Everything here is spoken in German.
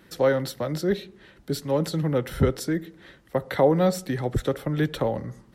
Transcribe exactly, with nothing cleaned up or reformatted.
neunzehnhundertzweiundzwanzig bis neunzehnhundertvierzig war Kaunas die Hauptstadt von Litauen.